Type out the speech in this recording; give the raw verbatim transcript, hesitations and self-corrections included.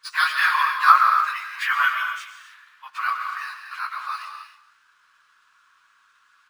z každého daru, který můžeme mít, opravdově radovali.